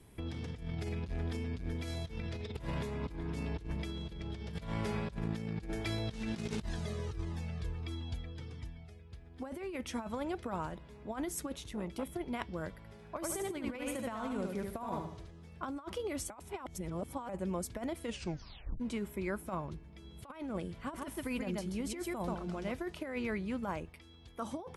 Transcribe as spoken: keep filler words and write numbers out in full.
Whether you're traveling abroad, want to switch to a different network, or, or simply raise the value of your phone, unlocking your software are the most beneficial you can do for your phone. Finally, have, have the freedom, freedom to use your phone on whatever carrier you like. The whole